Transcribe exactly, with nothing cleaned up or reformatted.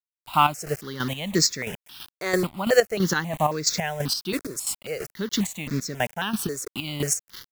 positively on the industry. And one of the things I have always challenged students, coaching students in my classes, is